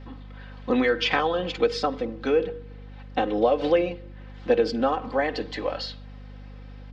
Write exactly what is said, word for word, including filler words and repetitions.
when we are challenged with something good and lovely that is not granted to us.